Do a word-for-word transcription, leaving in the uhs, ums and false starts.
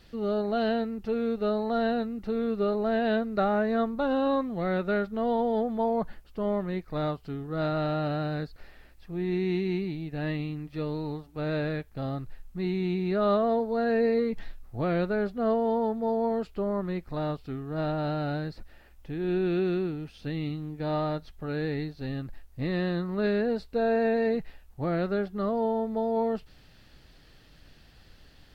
To the land, to the land, to the land I am bound, where there's no more stormy clouds to rise. Sweet angels beckon me away, where there's no more stormy clouds to rise, to sing God's praise in endless day, where there's no more